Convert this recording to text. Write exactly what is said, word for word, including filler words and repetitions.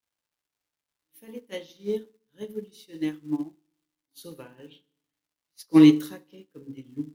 Il fallait agir révolutionnairement, sauvages, puisqu'on les traquait comme des loups.